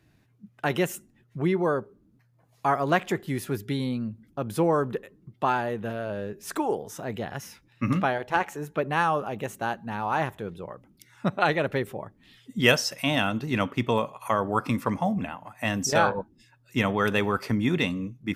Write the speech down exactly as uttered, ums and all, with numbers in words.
I guess we were, our electric use was being absorbed by the schools, I guess, mm-hmm. by our taxes. But now I guess that now I have to absorb. I got to pay for. Yes. And, you know, people are working from home now. And so, yeah. you know, where they were commuting before,